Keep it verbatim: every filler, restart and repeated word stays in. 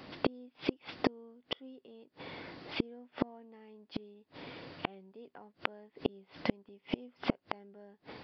T six two three eight zero four nine G and date of birth is twenty-fifth September